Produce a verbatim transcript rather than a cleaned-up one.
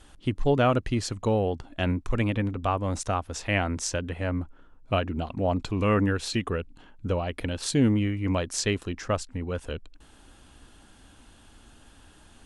He pulled out a piece of gold, and putting it into Baba Mustapha's hand, said to him, "I do not want to learn your secret, though I can assume you, you might safely trust me with it."